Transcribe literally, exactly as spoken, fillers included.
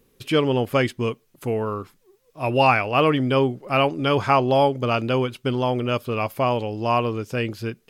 this gentleman on Facebook for a while. I don't even know, I don't know how long, but I know it's been long enough that I followed a lot of the things that